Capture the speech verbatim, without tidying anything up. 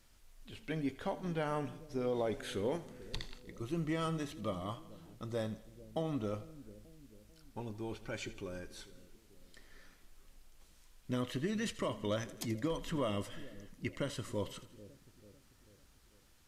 Just bring your cotton down there like so. It goes in behind this bar and then under one of those pressure plates. Now to do this properly, you've got to have your presser foot